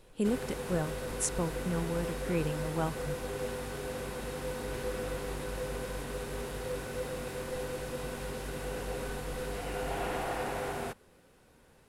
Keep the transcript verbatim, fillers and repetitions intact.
He looked at Will, but spoke no word of greeting or welcome.